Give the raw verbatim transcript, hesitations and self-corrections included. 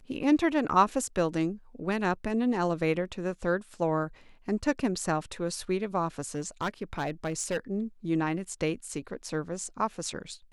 He entered an office building, went up in an elevator to the third floor, and took himself to a suite of offices occupied by certain United States Secret Service officers.